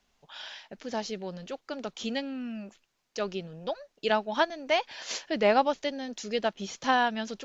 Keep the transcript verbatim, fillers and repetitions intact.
에프 사십오는 조금 더 기능적인 운동이라고 하는데 내가 봤을 때는 두 개 다 비슷하면서